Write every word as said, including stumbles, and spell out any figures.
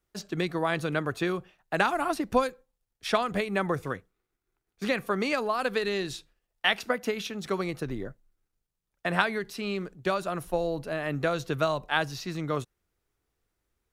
D'Amico Ryans on number two, and I would honestly put Sean Payton number three. Again, for me, a lot of it is expectations going into the year and how your team does unfold and does develop as the season goes